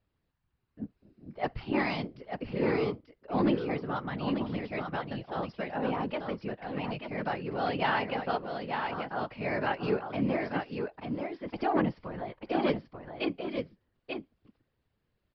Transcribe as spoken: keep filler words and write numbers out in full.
a parent, a parent only cares about money, only, only cares, cares about money, only cares about, oh yeah, I guess I do kind of care about you. Well, yeah, I guess I'll, well, yeah, I guess I'll care about you. And there's about you, and there's this. I don't want to spoil it. I don't want to spoil it. It, it is. It.